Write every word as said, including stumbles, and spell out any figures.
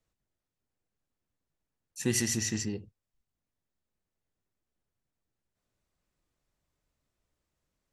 Sì, sì, sì, sì, sì.